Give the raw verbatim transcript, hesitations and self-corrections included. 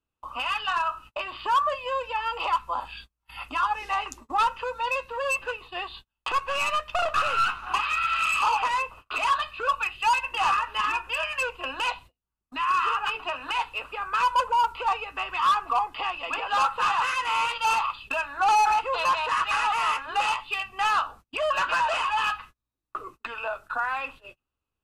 Hello. And some of you young heifers, y'all done ate one too many three pieces to be in a two piece. Okay? Tell the truth and show the devil. Now, you need to listen. Now, I need to listen. If your mama won't tell you, baby, I'm going to tell you. We you look so hot. The Lord you look so hot. Let you know. You look a bit. You look crazy.